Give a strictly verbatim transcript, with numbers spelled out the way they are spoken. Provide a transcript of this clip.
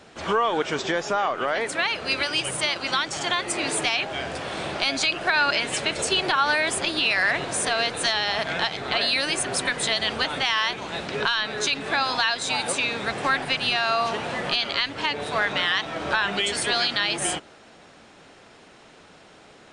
Pro, which was just out, right? That's right. We released it, we launched it on Tuesday. And Jing Pro is fifteen dollars a year, so it's a, a, a yearly subscription, and with that, um, Jing Pro allows you to record video in M P E G format, um, which is really nice.